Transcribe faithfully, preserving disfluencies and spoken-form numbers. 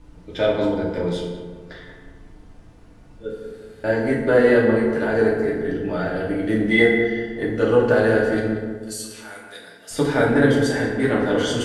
كنتش عارف اظبط التوازن. فجيت بقى ايه لما جبت العجلة الرجلين دي اتدربت عليها فين؟ في السطح عندنا، السطح عندنا مش مساحة كبيرة، ما تعرفش